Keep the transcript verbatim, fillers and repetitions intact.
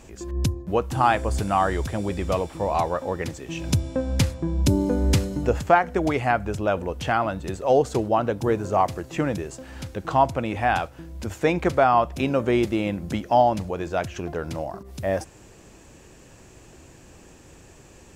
What type of scenario can we develop for our organization? The fact that we have this level of challenge is also one of the greatest opportunities the company have to think about innovating beyond what is actually their norm. As